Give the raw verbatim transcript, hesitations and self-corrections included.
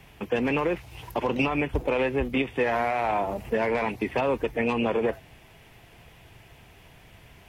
de menores. Afortunadamente a través del D I F se ha, se ha garantizado que tenga una red de